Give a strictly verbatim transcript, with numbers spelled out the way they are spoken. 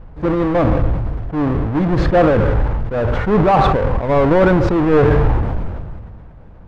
Simeon monk who rediscovered the true gospel of our Lord and Savior